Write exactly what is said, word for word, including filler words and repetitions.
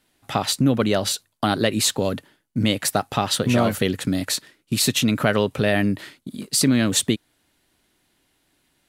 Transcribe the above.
pass. Nobody else on Atleti's squad makes that pass that no. João Felix makes. He's such an incredible player, and Simeone will speak